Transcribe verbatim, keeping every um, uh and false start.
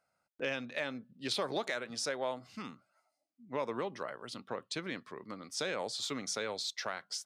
And, and you sort of look at it and you say, well, hmm, well, the real drivers in productivity improvement and sales, assuming sales tracks